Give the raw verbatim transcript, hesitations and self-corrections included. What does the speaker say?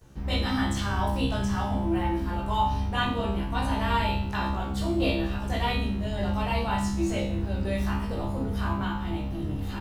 เป็นอาหารเช้าฟรีตอนเช้าของโรงแรมนะคะแล้วก็ด้านบนเนี่ยก็จะได้ตอนช่วงเย็นนะคะก็จะได้ดินเนอร์แล้วก็ได้วายพิเศษเพิ่มด้วยค่ะถ้าเกิดว่าคุณลูกค้ามาภายในปีนี้ค่ะ